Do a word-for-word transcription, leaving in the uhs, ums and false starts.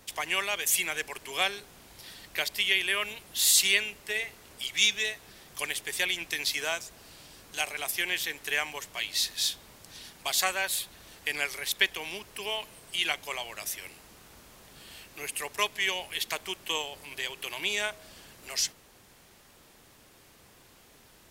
española, vecina de Portugal, Castilla y León siente y vive con especial intensidad las relaciones entre ambos países, basadas en el respeto mutuo y la colaboración. Nuestro propio Estatuto de Autonomía nos